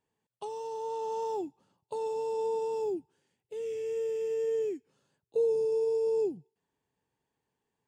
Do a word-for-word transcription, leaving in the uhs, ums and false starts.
O, O, E, O.